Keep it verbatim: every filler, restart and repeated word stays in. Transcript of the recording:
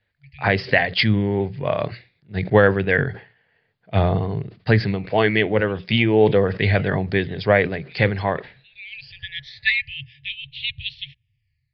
ice statue of uh, like wherever they're uh, place of employment, whatever field, or if they have their own business, right? Like Kevin Hart.